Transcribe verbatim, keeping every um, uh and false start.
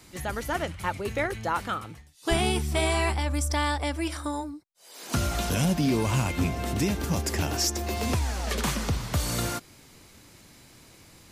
December seventh at wayfair dot com. Wayfair, every style, every home. Radio Hagen, der Podcast.